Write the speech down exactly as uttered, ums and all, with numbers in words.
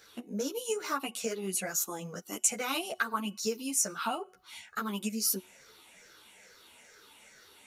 Maybe you have a kid who's wrestling with it. Today, I want to give you some hope. I want to give you some